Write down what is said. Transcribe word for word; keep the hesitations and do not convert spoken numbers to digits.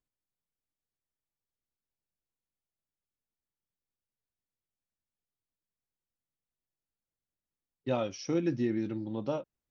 Ya şöyle diyebilirim buna da.